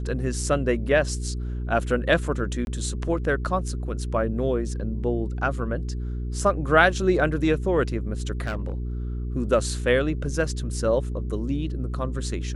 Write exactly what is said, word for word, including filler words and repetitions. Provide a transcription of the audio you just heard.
and his Sunday guests, after an effort or two to support their consequence by noise and bold averment, sunk gradually under the authority of Mister Campbell, who thus fairly possessed himself of the lead in the conversation.